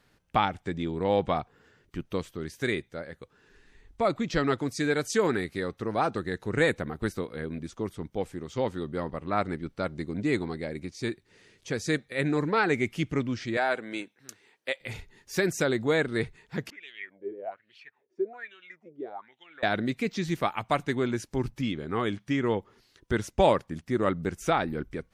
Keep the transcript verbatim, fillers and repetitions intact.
parte di Europa piuttosto ristretta, ecco. Poi qui c'è una considerazione che ho trovato che è corretta, ma questo è un discorso un po' filosofico, dobbiamo parlarne più tardi con Diego magari, che se, cioè se è normale che chi produce armi è, è, senza le guerre, a chi le vende le armi? Se noi non litighiamo con le armi, che ci si fa? A parte quelle sportive, no? Il tiro per sport, il tiro al bersaglio, al piattello,